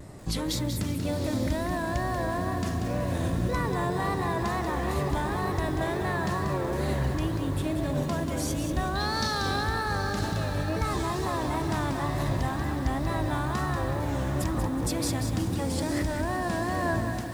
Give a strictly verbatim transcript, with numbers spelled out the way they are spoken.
这是自由的歌，啦啦啦啦啦啦啦啦啦啦，每一天都活得喜乐，啦啦啦啦啦啦啦啦啦啦，唱歌就像一条山河。